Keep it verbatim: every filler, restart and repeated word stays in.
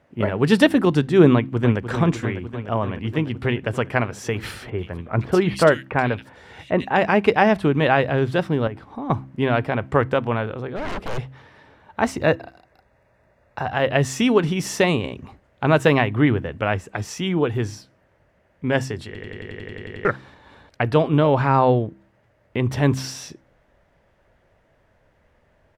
You right. know, which is difficult to do in like within like, the within, country within, within, element. You think you pretty that's like kind of a safe haven until you start kind of. And I, I, I have to admit, I, I was definitely like, huh. You know, I kind of perked up when I, I was like, oh, okay. I see. I, I, I see what he's saying. I'm not saying I agree with it, but I, I see what his message is. Sure. I don't know how intense